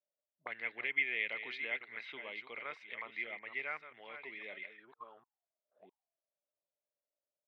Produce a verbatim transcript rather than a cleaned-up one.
Baina gure bide erakusleak mezu baikorraz eman dio amaiera mugako bideari.